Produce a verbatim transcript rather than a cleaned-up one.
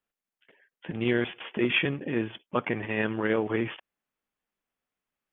The nearest station is Buckenham railway station.